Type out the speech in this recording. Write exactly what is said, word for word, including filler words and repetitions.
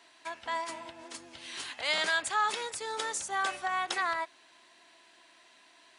And I'm talking to myself at night.